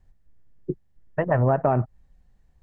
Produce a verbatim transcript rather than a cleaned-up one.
ไม่แต่ว่าตอน